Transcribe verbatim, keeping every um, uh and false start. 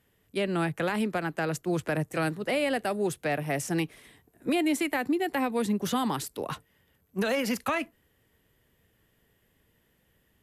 Jenno on ehkä lähimpänä tällaista uusperhetilannetta, mutta ei eletä uusperheessä, niin mietin sitä, että miten tähän voisi niin kuin samastua. No ei siis kaikki.